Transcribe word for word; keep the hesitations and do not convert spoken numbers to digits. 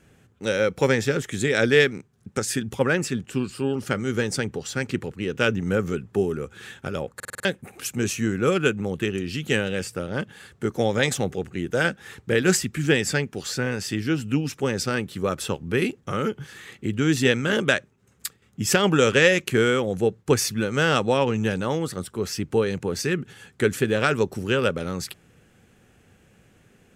euh, provincial, excusez, allait... Parce que le problème, c'est toujours le fameux vingt-cinq pour cent que les propriétaires d'immeubles ne veulent pas. Là. Alors, quand ce monsieur-là, là, de Montérégie, qui a un restaurant, peut convaincre son propriétaire, bien là, c'est plus vingt-cinq pour cent, c'est juste douze virgule cinq qu'il va absorber, un. Et deuxièmement, bien, il semblerait qu'on va possiblement avoir une annonce, en tout cas, c'est pas impossible, que le fédéral va couvrir la balance.